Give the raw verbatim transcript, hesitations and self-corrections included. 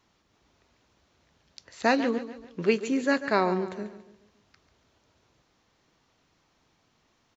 салют выйти из аккаунта